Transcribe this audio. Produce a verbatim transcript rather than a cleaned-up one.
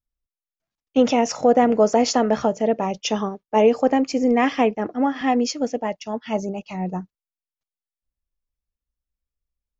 اینکه از خودم گذشتم به خاطر بچه هام. برای خودم چیزی نخریدم اما همیشه واسه بچه هام هزینه کردم.